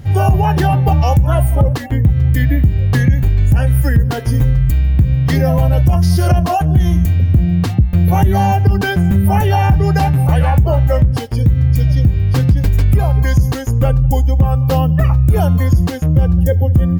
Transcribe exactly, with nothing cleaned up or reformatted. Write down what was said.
Go on your butt up, that's for Diddy, Diddy, Diddy. Sign free magic. You don't wanna talk shit about me. Fire do this, fire do that, fire burn them, chichi, chichi, chichi. Can't disrespect, put your man down. Can't disrespect, keep putting